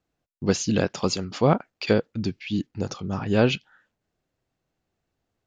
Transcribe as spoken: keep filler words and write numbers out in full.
Voici la troisième fois que, depuis notre mariage